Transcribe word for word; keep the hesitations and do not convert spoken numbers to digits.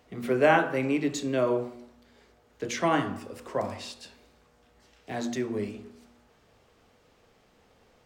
And for that, they needed to know the triumph of Christ, as do we.